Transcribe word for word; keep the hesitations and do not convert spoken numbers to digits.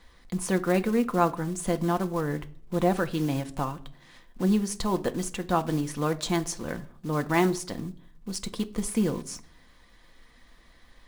and Sir Gregory Grogram said not a word, whatever he may have thought, when he was told that Mister Daubeny's Lord Chancellor, Lord Ramsden, was to keep the seals.